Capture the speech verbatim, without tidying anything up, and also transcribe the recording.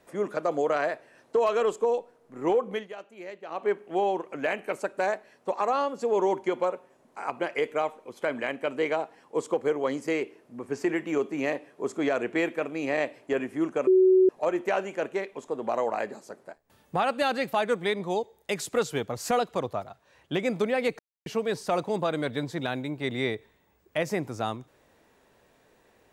Fuel ख़त्म हो रहा है, तो अगर उसको रोड मिल जाती है जहाँ पे वो लैंड कर सकता है, तो आराम से वो रोड के ऊपर अपना एयरक्राफ्ट उस टाइम लैंड कर देगा। उसको फिर वहीं से फैसिलिटी होती हैं, उसको या रिपेयर करनी है या रिफ्यूल करनी और इत्यादि करके उसको दोबारा उड़ाया जा सकता है। भारत ने आज एक फाइटर प्लेन को एक्सप्रेसवे पर, सड़क पर उतारा, लेकिन दुनिया के देशों में सड़कों पर इमरजेंसी लैंडिंग के लिए ऐसे इंतजाम